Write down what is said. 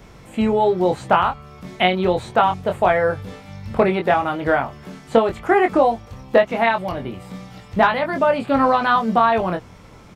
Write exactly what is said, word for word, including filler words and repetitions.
fuel will stop and you'll stop the fire putting it down on the ground. So it's critical that you have one of these. Not everybody's going to run out and buy one of these.